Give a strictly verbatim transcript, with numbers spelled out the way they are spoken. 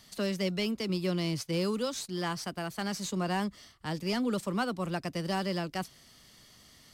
Esto es de veinte millones de euros. Las atarazanas se sumarán al triángulo formado por la catedral, el Alcázar